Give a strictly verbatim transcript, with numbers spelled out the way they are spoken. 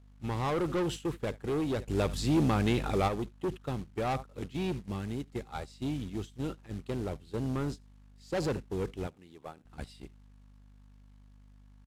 محاورٕ گوٚو سُہ فقرٕ یتھ لفظی معنی علاوٕ تیُتھ کانٛہہ بیٛاکھ عجیٖب معنی تہِ آسہِ یُس نہٕ اَمہِ کٮ۪ن لفظن منٛز سٮ۪زر پٲٹھۍ لبنہٕ یِوان آسہِ۔